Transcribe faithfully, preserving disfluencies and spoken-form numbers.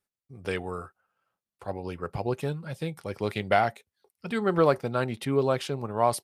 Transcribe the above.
they were probably Republican, I think, like looking back. I do remember like the ninety-two election when Ross